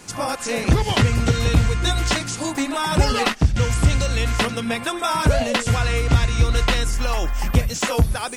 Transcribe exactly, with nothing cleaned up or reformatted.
Party, mingling with them chicks who be modeling. No singling from the Magnum modeling. While everybody on the dance floor getting soaked, I be